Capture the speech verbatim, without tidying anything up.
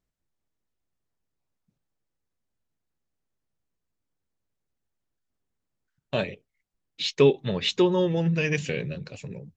はい。人、もう人の問題ですよね。なんかその、